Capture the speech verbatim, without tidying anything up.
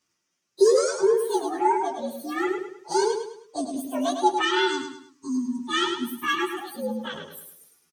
Y un cerebro de presión es el pistolete para evitar disparos accidentales.